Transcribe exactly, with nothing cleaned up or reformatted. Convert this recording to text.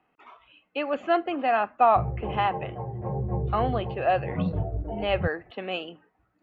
It was something that I thought could happen, only to others, never to me.